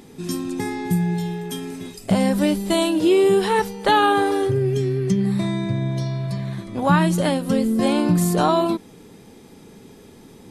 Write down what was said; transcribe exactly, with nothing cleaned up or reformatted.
Everything you have done, why is everything so